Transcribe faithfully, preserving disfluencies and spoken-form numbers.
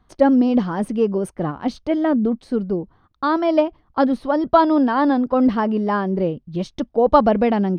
Custom-made ಹಾಸಿಗೆಗೋಸ್ಕರ ಅಷ್ಟೆಲ್ಲ ದುಡ್ಡ್ ಸುರ್ದು ಆಮೇಲೆ ಅದು ಸ್ವಲ್ಪನೂ ನಾನ್ ಅನ್ಕೊಂಡ್ ಹಾಗಿಲ್ಲ ಅಂದ್ರೆ ಎಷ್ಟ್ ಕೋಪ ಬರ್ಬೇಡ ನಂಗೆ.